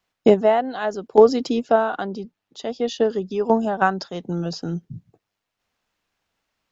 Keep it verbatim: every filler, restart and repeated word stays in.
Wir werden also positiver an die tschechische Regierung herantreten müssen.